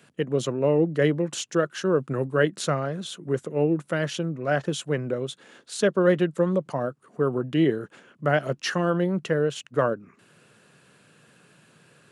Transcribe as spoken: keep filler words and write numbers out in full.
It was a low, gabled structure of no great size, with old-fashioned lattice windows, separated from the park, where were deer, by a charming terraced garden.